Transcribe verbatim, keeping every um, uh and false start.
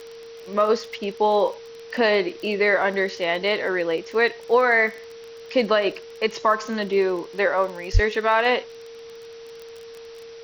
most people could either understand it or relate to it, or could like it sparks them to do their own research about it.